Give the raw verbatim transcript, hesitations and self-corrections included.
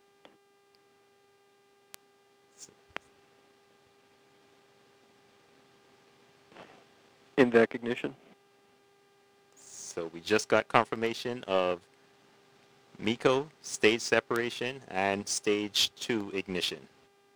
Invacognition. So we just got confirmation of MECO, stage separation, and stage two ignition.